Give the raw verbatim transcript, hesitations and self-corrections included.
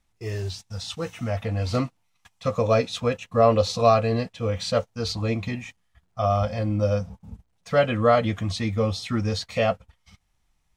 is the switch mechanism. Took a light switch, ground a slot in it to accept this linkage, uh, and the threaded rod you can see goes through this cap.